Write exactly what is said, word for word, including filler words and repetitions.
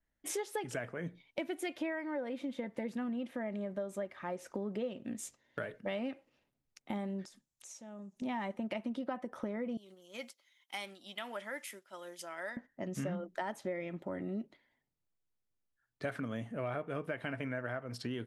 It's just like, exactly. If it's a caring relationship, there's no need for any of those like high school games. Right. Right. And so, yeah, I think, I think you got the clarity you need and you know what her true colors are. And so mm-hmm. that's very important. Definitely. Oh, I hope, I hope that kind of thing never happens to you.